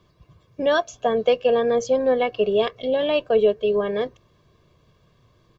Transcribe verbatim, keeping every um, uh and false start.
No obstante que la nación no la quería, Lola y Coyote Iguana